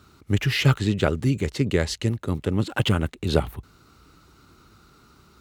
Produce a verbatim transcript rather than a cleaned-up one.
مےٚ چھ شک ز جلدی گژھِ گیس کین قیمتن منز اچانک اضافہٕ۔